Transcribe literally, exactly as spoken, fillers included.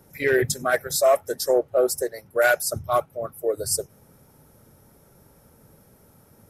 superior to Microsoft, the troll posted and grabbed some popcorn for the